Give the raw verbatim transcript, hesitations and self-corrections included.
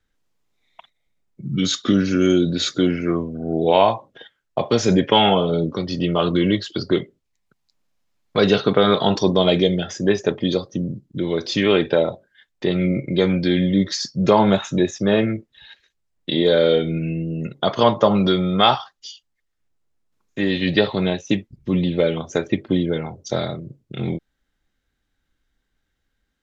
De ce que je, de ce que je vois. Après, ça dépend euh, quand il dit marque de luxe, parce que on va dire que par exemple, entre dans la gamme Mercedes, t'as plusieurs types de voitures et t'as t'as une gamme de luxe dans Mercedes même. Et euh, après, en termes de marque, c'est, je veux dire qu'on est assez polyvalent. C'est assez polyvalent. Ça,